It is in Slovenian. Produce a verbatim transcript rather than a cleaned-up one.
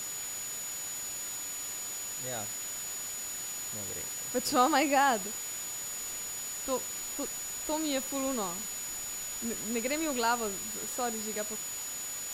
Ja, no gre. Pač, oh my god. To, to, to mi je fuluno. Ne, ne gre mi v glavo, sorry, Žiga, pa